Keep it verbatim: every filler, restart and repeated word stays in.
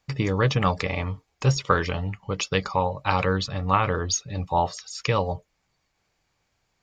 Like the original game, this version, which they call Adders and Ladders, involves skill.